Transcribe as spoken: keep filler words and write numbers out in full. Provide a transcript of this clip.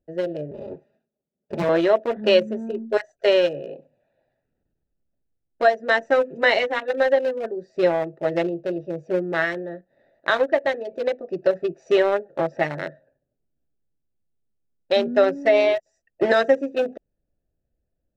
del Edén, creo yo, porque ese sí, Mm, pues, te, pues más, son- ma- es, habla más de la evolución, pues, de la inteligencia humana, aunque también tiene poquito ficción, o sea, mm, entonces, no sé si te